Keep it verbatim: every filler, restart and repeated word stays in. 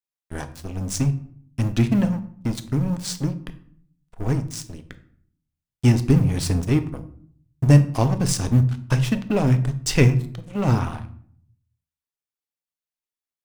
Your Excellency, and do you know he is growing sleepy, quite sleepy. He has been here since April, and then all of a sudden I should like a taste of lime.